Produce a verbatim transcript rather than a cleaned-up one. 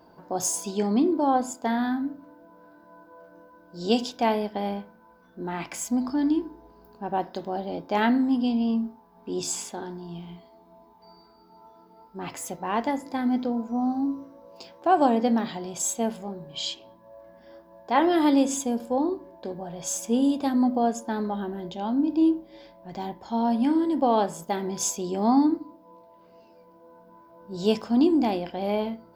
با سیومین بازدم یک دقیقه مکس میکنیم و بعد دوباره دم میگیریم بیست ثانیه. مکس بعد از دم دوم و وارد مرحله سوم میشیم. در مرحله سوم دوباره سی دم و بازدم با هم انجام میدیم و در پایان بازدم سیوم یک و نیم دقیقه